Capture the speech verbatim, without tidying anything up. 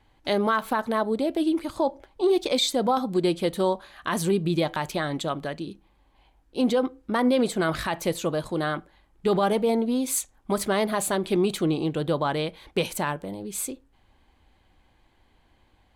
موفق نبوده بگیم که خب این یک اشتباه بوده که تو از روی بی‌دقتی انجام دادی. اینجا من نمیتونم خطت رو بخونم، دوباره بنویس، مطمئن هستم که میتونی این رو دوباره بهتر بنویسی.